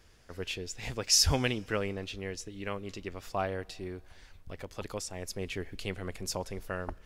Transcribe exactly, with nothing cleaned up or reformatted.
which is they have like so many brilliant engineers that you don't need to give a flyer to like a political science major who came from a consulting firm